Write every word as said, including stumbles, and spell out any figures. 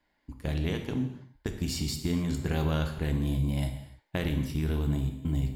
коллегам, так и системе здравоохранения, ориентированной на